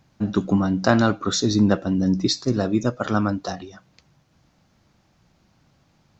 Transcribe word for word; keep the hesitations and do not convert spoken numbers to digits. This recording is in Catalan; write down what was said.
Documentant el procés independentista i la vida parlamentària.